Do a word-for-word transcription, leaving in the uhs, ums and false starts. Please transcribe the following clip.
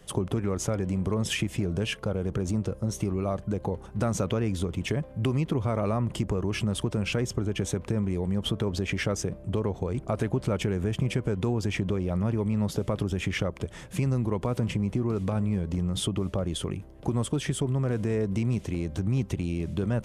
sculpturilor sale din bronz și fildeș, care reprezintă în stilul Art Deco dansatoare exotice, Dumitru Haralam Chipăruș, născut în șaisprezece septembrie o mie opt sute optzeci și șase, Dorohoi, a trecut la cele veșnice pe douăzeci și doi ianuarie o mie nouă sute patruzeci și șapte, fiind îngropat în cimitirul Bagneux din sudul Parisului. Cunoscut și sub numele de Dimitri, Dmitri, Demet